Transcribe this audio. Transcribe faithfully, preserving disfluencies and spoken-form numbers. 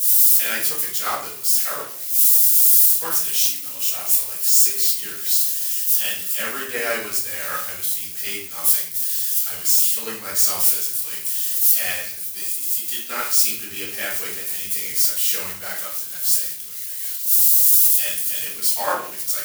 And I took a job that was terrible. Worked at a sheet metal shop for like six years. And every day I was there, I was being paid nothing. I was killing myself physically. And it, it did not seem to be a pathway to anything except showing back up the next day and doing it again. And, and it was horrible because I